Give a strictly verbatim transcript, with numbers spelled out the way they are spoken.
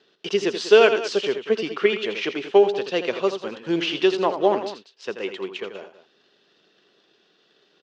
"It is absurd that such a pretty creature should be forced to take a husband whom she does not want," said they to each other.